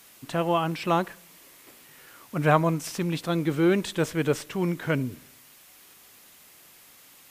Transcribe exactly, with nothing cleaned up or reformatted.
Terroranschlag. Und wir haben uns ziemlich daran gewöhnt, dass wir das tun können.